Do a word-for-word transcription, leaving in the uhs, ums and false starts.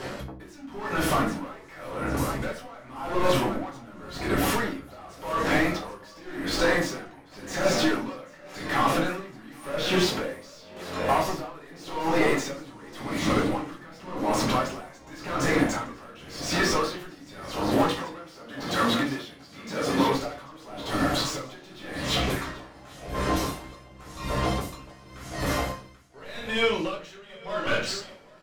It's important to find the right color. That's why MyLowe's Rewards members get a free Valspar paint or exterior stain sample to test your look, to confidently refresh your space. Also, valid in-store only eight seven to eight twenty. But one per customer while supplies last. Discount taken at time of purchase. See associate for details. Rewards program subject to terms and conditions. Details at Lowe's dot com slash terms subject to change. Brand new luxury apartments.